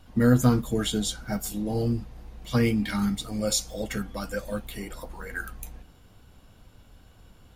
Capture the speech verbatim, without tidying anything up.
Marathon courses have long playing times unless altered by the arcade operator.